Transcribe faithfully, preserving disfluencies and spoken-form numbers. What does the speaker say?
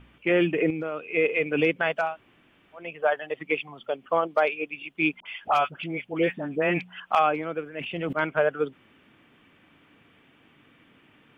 killed in the in the late night hours. Morning, his identification was confirmed by A D G P uh, Kashmir Police, and then uh, you know there was an exchange of gunfire that was